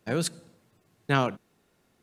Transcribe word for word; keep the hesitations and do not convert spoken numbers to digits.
I was, now,